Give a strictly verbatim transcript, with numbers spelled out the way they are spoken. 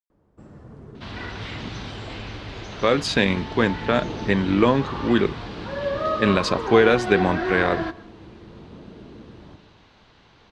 El festival se encuentra en Longueuil, en las afueras de Montreal.